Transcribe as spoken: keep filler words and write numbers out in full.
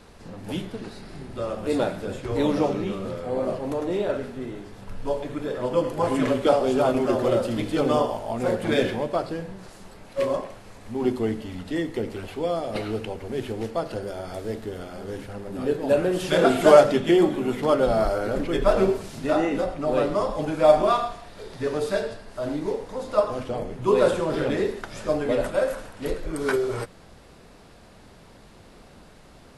vite, et maths. Et aujourd'hui, on, on en est avec des... Bon, écoutez, alors donc moi je regarde déjà nous les collectivités, on est retourné sur vos pattes. Comment? Nous les collectivités, quelles qu'elles soient, vous êtes retournés sur vos pattes avec avec la même chose. Que ce soit la T P ou que ce soit la. Mais pas nous. Là, là, normalement, on devait avoir des recettes à niveau constant. constant oui. Dotation gelée jusqu'en deux mille treize, mais. Euh,